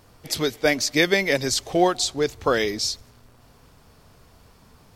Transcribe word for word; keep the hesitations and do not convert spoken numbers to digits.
with thanksgiving and his courts with praise.